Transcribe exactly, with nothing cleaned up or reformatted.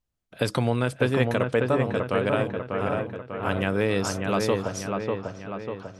Es como una especie de carpeta donde tú agregas, añades las hojas.